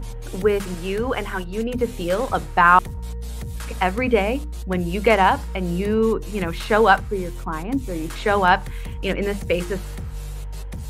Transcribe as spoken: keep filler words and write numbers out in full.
with you and how you need to feel about every day when you get up and you, you know, show up for your clients, or you show up, you know, in the spaces